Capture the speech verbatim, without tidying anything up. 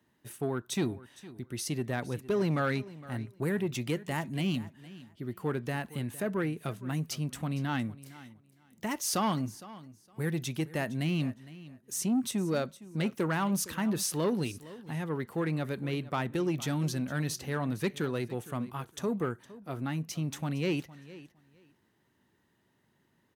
four two. We preceded that with Billy Murray and Where Did You Get That Name? He recorded that in February of nineteen twenty-nine. That song, Where Did You Get That Name, seemed to uh, make the rounds kind of slowly. I have a recording of it made by Billy Jones and Ernest Hare on the Victor label from October of nineteen twenty-eight.